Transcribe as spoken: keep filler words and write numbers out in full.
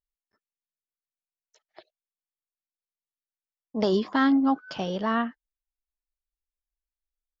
你返屋企啦